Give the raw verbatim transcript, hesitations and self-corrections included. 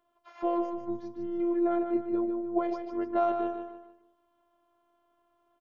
False stimulant is the worst regarded.